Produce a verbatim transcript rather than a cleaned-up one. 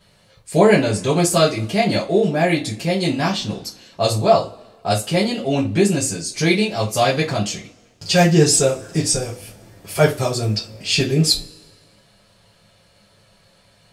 Foreigners domiciled in Kenya or married to Kenyan nationals, as well as Kenyan-owned businesses trading outside the country. Charges, uh, it's uh, five thousand shillings